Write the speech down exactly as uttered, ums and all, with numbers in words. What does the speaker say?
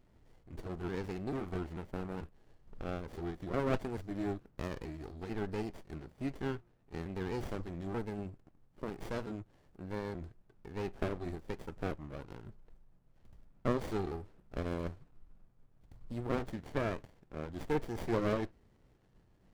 until there is a newer version of Firma. Uh, so if you are watching this video at a later date in the future, and there is something newer than point seven, then they probably have fixed the problem by then. Also, uh, you want to track uh, description C L I